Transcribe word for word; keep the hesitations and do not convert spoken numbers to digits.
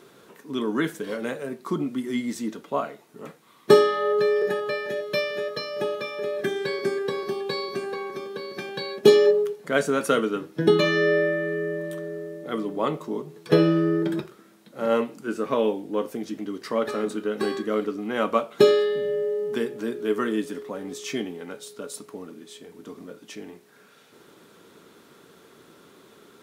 little riff there, and it couldn't be easier to play, right? Okay, so that's over the over the one chord. Um, there's a whole lot of things you can do with tritones. We don't need to go into them now, but they're, they're, they're very easy to play in this tuning, and that's that's the point of this. Yeah, we're talking about the tuning.